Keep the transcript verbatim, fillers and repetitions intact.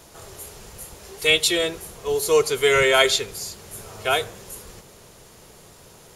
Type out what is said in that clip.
tension, all sorts of variations. Okay.